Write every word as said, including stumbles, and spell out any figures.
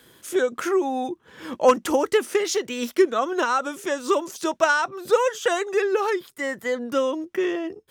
für Crew. Und tote Fische, die ich genommen habe für Sumpfsuppe, haben so schön geleuchtet im Dunkeln.